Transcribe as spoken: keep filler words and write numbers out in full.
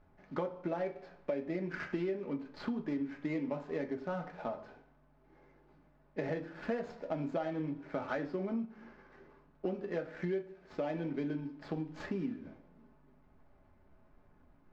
Gott bleibt bei dem stehen und zu dem stehen, was er gesagt hat. Er hält fest an seinen Verheißungen und er führt seinen Willen zum Ziel.